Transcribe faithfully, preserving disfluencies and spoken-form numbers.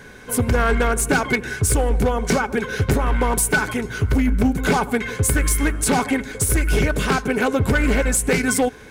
Some nine non-stopping, song bomb dropping, prom mom stocking, we whoop coughing, slick slick talking, sick hip hopping, hella great headed staters.